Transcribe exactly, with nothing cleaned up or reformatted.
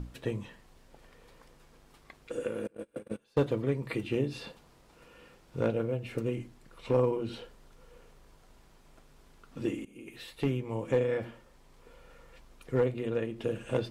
thing. Uh, a set of linkages that eventually close the steam or air regulator as